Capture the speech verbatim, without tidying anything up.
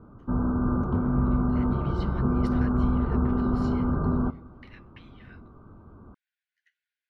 La division administrative la plus ancienne connue est la Pive.